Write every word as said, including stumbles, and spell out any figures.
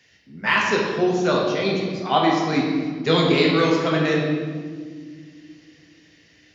Massive wholesale changes. Obviously, Dylan Gabriel's coming in.